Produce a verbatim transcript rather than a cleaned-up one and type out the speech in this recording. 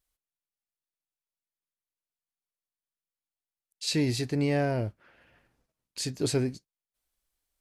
Sí, sí tenía, sí, o sea,